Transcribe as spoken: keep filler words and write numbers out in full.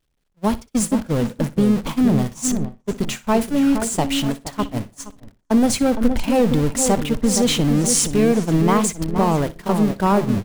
What is the good of being penniless, with the trifling exception of tuppence, unless you are prepared to accept your position in the spirit of a masked ball at Covent Garden,